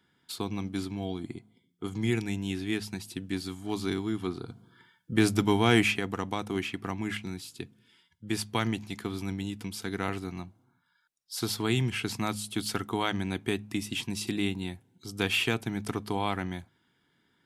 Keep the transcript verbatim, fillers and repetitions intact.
в сонном безмолвии, в мирной неизвестности без ввоза и вывоза, без добывающей и обрабатывающей промышленности, без памятников знаменитым согражданам, со своими шестнадцатью церквами на пять тысяч населения, с дощатыми тротуарами,